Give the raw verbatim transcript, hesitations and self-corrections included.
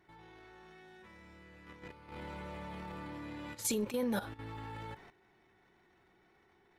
sintiendo